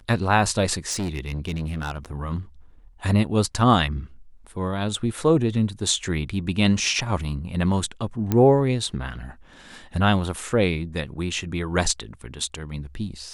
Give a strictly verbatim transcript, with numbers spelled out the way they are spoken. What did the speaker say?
At last I succeeded in getting him out of the room, and it was time, for as we floated into the street he began shouting in a most uproarious manner, and I was afraid that we should be arrested for disturbing the peace.